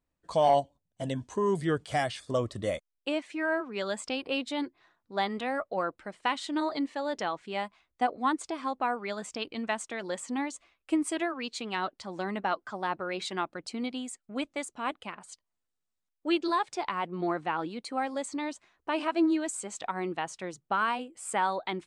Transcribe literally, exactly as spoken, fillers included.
Call and improve your cash flow today. If you're a real estate agent, lender, or professional in Philadelphia that wants to help our real estate investor listeners, consider reaching out to learn about collaboration opportunities with this podcast. We'd love to add more value to our listeners by having you assist our investors buy, sell, and